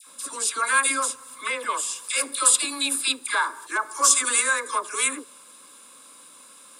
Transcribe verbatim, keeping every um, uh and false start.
Funcionarios menos. Esto significa la posibilidad de construir